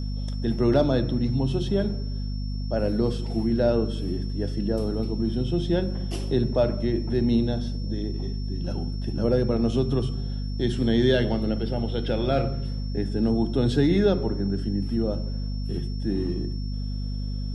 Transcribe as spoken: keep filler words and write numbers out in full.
del programa de turismo social para los jubilados este, y afiliados del Banco de Previsión Social, el parque de minas de este, la U T E. La verdad que para nosotros es una idea que cuando la empezamos a charlar este, nos gustó enseguida, porque en definitiva este,